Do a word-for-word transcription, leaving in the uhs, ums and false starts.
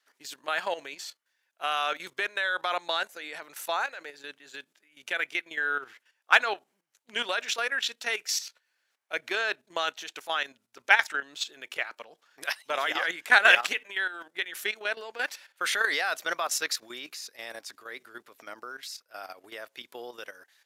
These are my homies. Uh, you've been there about a month. Are you having fun? I mean, is it is it you kind of getting your? I know new legislators. It takes a good month just to find the bathrooms in the Capitol. But are yeah. you are you kind of yeah. getting your getting your feet wet a little bit? For sure. Yeah, it's been about six weeks, and it's a great group of members. Uh, we have people that are